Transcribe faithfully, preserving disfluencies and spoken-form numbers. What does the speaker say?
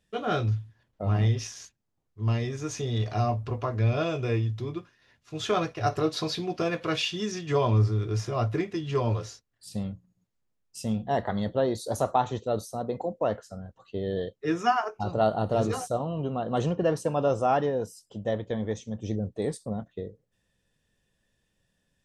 funcionando. Aham. Mas, mas assim, a propaganda e tudo funciona. A tradução simultânea para X idiomas, sei lá, trinta idiomas. Sim, sim. É, caminha para isso. Essa parte de tradução é bem complexa, né? Porque a, Exato, tra a exato. tradução de uma... Imagino que deve ser uma das áreas que deve ter um investimento gigantesco, né? Porque